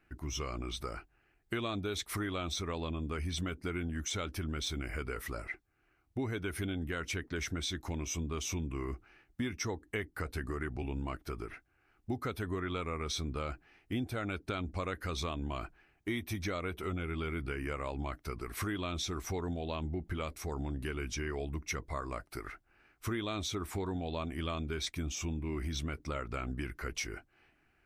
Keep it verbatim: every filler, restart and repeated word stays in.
uzağınızda. Elon Desk freelancer alanında hizmetlerin yükseltilmesini hedefler. Bu hedefinin gerçekleşmesi konusunda sunduğu birçok ek kategori bulunmaktadır. Bu kategoriler arasında internetten para kazanma, e-ticaret önerileri de yer almaktadır. Freelancer Forum olan bu platformun geleceği oldukça parlaktır. Freelancer Forum olan Elon Desk'in sunduğu hizmetlerden birkaçı.